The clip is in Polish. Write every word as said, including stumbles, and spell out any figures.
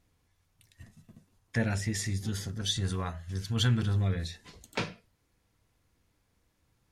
Teraz jesteś dostatecznie zła, więc możemy rozmawiać.